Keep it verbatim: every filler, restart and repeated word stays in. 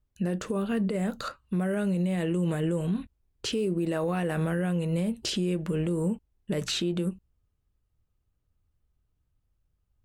Latwok adek ma rangine alum alum tye i wi lawala ma rangine tye bulu lacido.